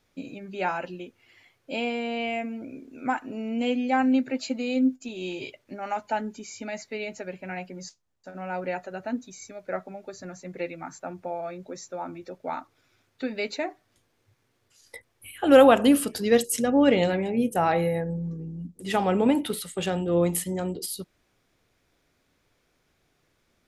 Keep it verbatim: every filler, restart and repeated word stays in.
inviarli. E, ma negli anni precedenti non ho tantissima esperienza perché non è che mi sono laureata da tantissimo, però comunque sono sempre rimasta un po' in questo ambito qua. Tu invece? Allora, guarda, io ho fatto diversi lavori nella mia vita e mm, diciamo al momento sto facendo, insegnando, sto